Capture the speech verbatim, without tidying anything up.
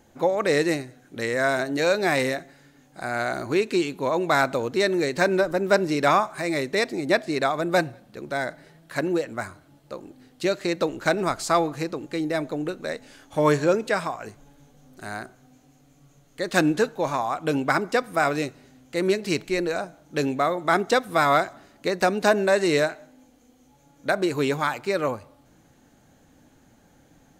Cỗ để gì? Để nhớ ngày à, húy kỵ của ông bà tổ tiên, người thân vân vân gì đó, hay ngày Tết, ngày nhất gì đó vân vân. Chúng ta khấn nguyện vào. Tụng, trước khi tụng khấn hoặc sau khi tụng kinh đem công đức đấy, hồi hướng cho họ gì? À, cái thần thức của họ đừng bám chấp vào gì? Cái miếng thịt kia nữa, đừng bám chấp vào á, cái tấm thân đó gì á, đã bị hủy hoại kia rồi.